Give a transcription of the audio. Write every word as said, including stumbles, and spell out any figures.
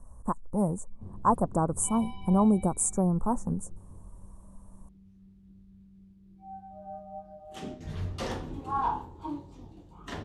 Fact is, I kept out of sight and only got stray impressions.